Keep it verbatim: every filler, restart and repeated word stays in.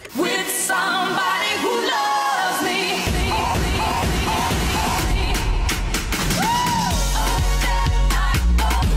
With somebody who loves me.